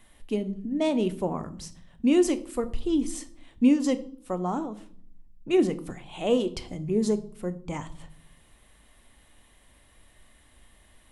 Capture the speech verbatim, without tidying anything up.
in many forms. Music for peace, music for love, music for hate, and music for death.